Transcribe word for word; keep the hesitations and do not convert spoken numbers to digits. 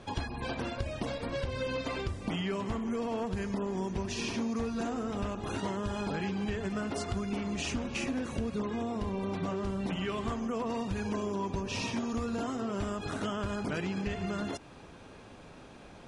بیا همراه ما با شور و لبخند بر این نعمت کنیم شکر خداوند. بیا همراه ما با شور و لبخند بر این نعمت